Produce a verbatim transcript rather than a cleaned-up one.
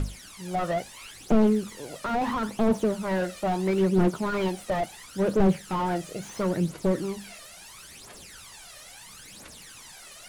Love it. And I have also heard from many of my clients that work-life balance is so important.